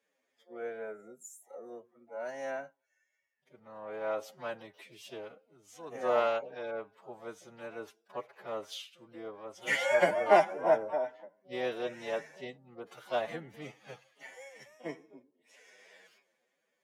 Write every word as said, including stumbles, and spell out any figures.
wo er da sitzt. Also von daher... Genau, ja, ist meine Küche. Das ist unser ja. äh, professionelles Podcast-Studio, was wir schon seit äh, mehreren Jahrzehnten betreiben.